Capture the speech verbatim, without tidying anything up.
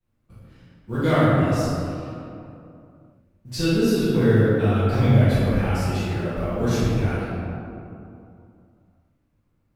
Regardless, so this is where, uh, coming back to our passage here about worshiping God,